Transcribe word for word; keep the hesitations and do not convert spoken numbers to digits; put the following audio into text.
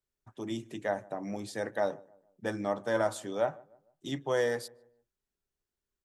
turísticas, está muy cerca de- del norte de la ciudad y pues